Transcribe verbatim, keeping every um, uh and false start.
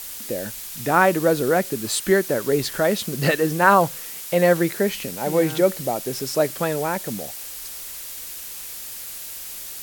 there, died, resurrected, the Spirit that raised Christ from the dead is now in every Christian. I've yeah. always joked about this. It's like playing whack-a-mole.